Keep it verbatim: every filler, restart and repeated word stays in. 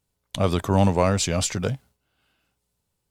of the coronavirus yesterday.